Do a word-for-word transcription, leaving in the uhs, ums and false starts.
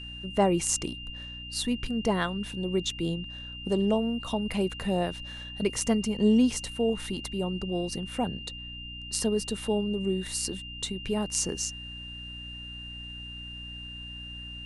very steep, sweeping down from the ridge beam with a long concave curve and extending at least four feet beyond the walls in front, so as to form the roofs of two piazzas.